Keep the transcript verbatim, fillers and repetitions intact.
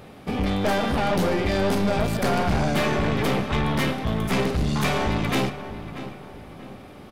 that highway in the sky.